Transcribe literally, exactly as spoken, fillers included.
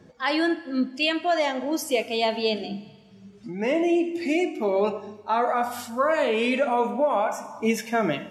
Hay un tiempo de angustia que ya viene. Many people are afraid of what is coming.